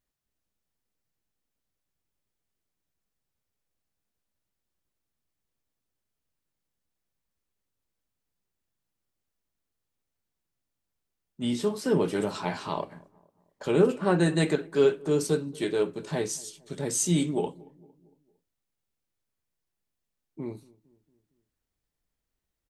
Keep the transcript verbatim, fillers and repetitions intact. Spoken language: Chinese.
李宗盛我觉得还好哎，可能他的那个歌歌声觉得不太不太吸引我。嗯，